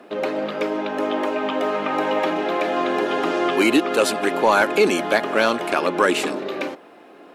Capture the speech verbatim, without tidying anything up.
Weed It doesn't require any background calibration.